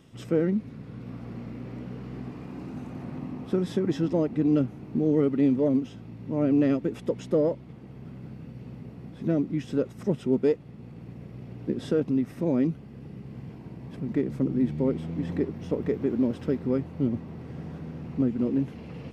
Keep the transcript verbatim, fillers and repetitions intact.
It's fairing. So let's see what this is like in the more urban environments where I am now. A bit of stop start. So now I'm used to that throttle a bit. It's certainly fine. So we can get in front of these bikes. We should get start to get a bit of a nice takeaway. Oh, maybe not then.